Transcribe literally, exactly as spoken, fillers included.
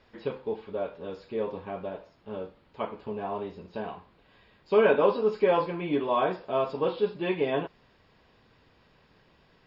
typical for that uh, scale to have that uh, type of tonalities and sound. So yeah, those are the scales going to be utilized. Uh, so let's just dig in.